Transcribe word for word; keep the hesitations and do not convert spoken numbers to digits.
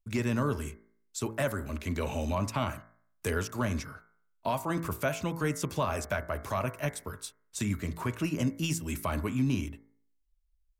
Get in early so everyone can go home on time. There's Grainger, offering professional-grade supplies backed by product experts so you can quickly and easily find what you need.